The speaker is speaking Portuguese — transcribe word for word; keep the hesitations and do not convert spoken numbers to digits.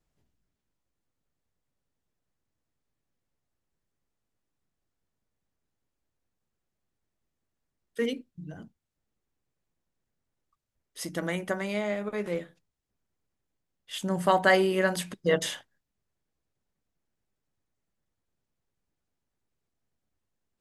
Sim, já. Sim, também, também é boa ideia. Isto não falta aí grandes poderes.